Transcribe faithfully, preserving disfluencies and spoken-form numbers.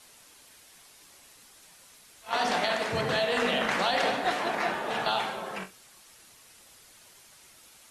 I have to put that in there, right?